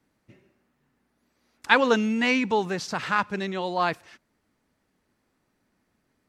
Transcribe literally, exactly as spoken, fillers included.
I will enable this to happen in your life.